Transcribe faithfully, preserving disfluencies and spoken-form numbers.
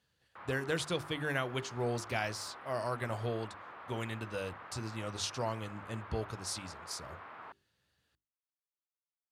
they're they're still figuring out which roles guys are, are going to hold going into the to the you know the strong and, and bulk of the season. So.